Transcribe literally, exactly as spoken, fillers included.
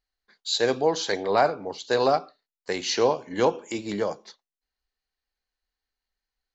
Cérvol, senglar, mostela, teixó, llop i guillot.